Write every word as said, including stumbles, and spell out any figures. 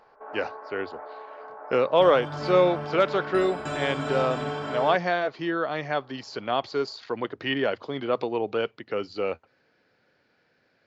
Yeah, seriously. Uh, all right, so so that's our crew, and um, now I have here, I have the synopsis from Wikipedia. I've cleaned it up a little bit because uh,